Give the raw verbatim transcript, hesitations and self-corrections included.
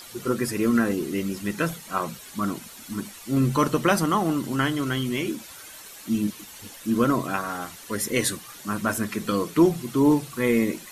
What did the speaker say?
Yo creo que sería una de, de mis metas, ah, bueno, un corto plazo, ¿no? Un, un año, un año y medio. Y, y bueno, ah, pues eso, más, más que todo. Tú, tú, ¿qué,